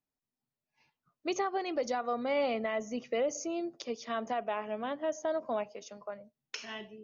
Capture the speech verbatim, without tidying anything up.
میتوانیم به جوامع نزدیک برسیم که کمتر بهره‌مند هستند و کمکشان کنیم